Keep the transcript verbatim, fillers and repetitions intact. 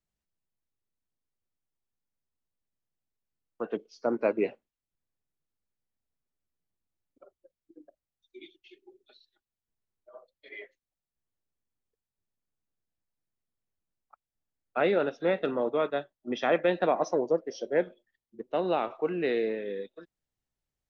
كنت بتستمتع بيها. ايوه انا سمعت الموضوع ده، مش عارف بقى انت بقى اصلا وزاره الشباب بتطلع كل كل